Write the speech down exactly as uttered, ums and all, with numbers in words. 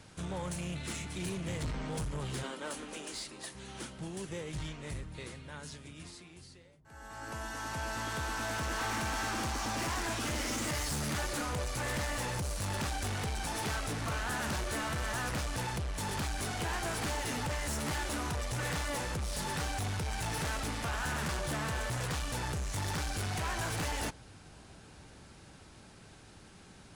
Μόνη είναι μόνο οι αναμνήσεις που δεν γίνεται να σβήσεις.